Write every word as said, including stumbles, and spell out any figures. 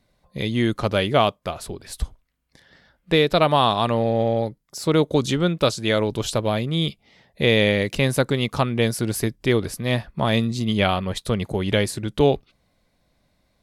いう課題があったそうですと。で、ただまあ、あのー、それをこう自分たちでやろうとした場合に、えー、検索に関連する設定をですね、まあエンジニアの人にこう依頼すると、